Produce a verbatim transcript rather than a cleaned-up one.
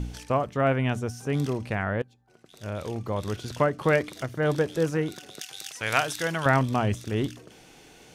Start driving as a single carriage. Uh, oh, God, which is quite quick. I feel a bit dizzy. So that is going around nicely.